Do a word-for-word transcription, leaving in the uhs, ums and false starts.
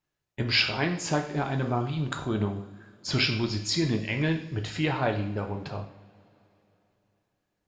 Im Schrein zeigt er eine Marienkrönung zwischen musizierenden Engeln mit vier Heiligen darunter.